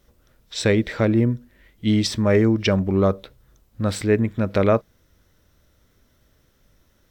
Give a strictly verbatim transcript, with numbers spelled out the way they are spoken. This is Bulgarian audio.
Саид Халим и Исмаил Джамбулат, наследник на Талат,